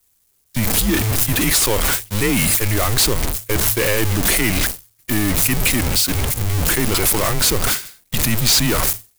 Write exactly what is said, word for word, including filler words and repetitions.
det giver et ekstra lag af nuancer, at der er en lokal øh, genkendelse, en lokale referencer i det, vi ser.